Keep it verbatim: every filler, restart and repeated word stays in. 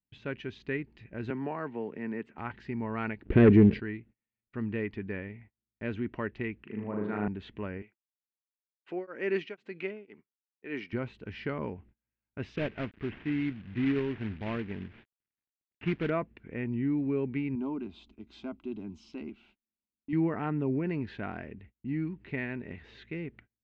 such a state as a marvel in its oxymoronic pageantry from day to day, as we partake in what is on display. For it is just a game, it is just a show, a set of perceived deals and bargains. Keep it up and you will be noticed, accepted, and safe. You are on the winning side. You can escape.